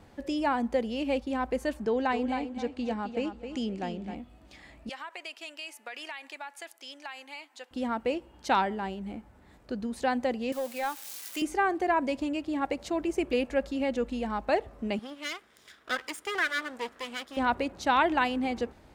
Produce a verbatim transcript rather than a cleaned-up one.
या अंतर ये है कि यहाँ पे सिर्फ दो लाइन है जबकि यहाँ पे तीन लाइन है। यहाँ पे देखेंगे इस बड़ी लाइन के बाद सिर्फ तीन लाइन है जबकि यहाँ पे चार लाइन है, तो दूसरा अंतर ये हो गया। तीसरा अंतर आप देखेंगे कि यहाँ पे एक छोटी सी प्लेट रखी है जो कि यहाँ पर नहीं है, और इसके अलावा हम देखते हैं कि यहाँ पे चार लाइन है जब